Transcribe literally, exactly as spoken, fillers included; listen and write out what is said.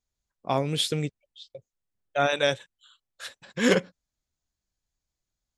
Almıştım gitmiştim. Aynen.